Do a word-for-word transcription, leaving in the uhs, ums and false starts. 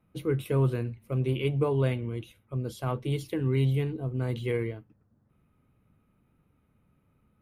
Names were chosen from the Igbo language from the southeastern region of Nigeria.